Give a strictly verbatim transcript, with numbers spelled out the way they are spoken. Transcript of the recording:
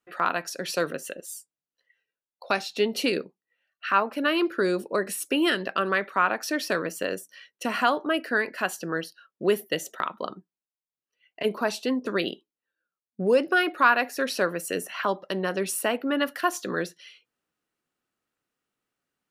products or services. Question two, how can I improve or expand on my products or services to help my current customers with this problem? And question three, would my products or services help another segment of customers